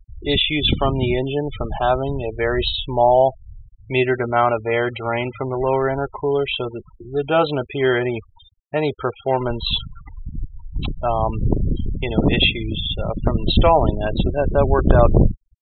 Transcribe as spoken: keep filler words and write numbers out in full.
issues from the engine from having a very small metered amount of air drain from the lower intercooler, so that there doesn't appear any any performance um, you know issues uh, from installing that. So that that worked out